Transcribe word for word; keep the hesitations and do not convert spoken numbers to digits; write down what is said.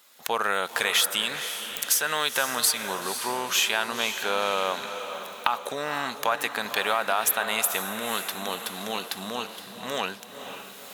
Por creștin, să nu uităm un singur lucru, și anume că acum, poate că în perioada asta ne este mult, mult, mult, mult, mult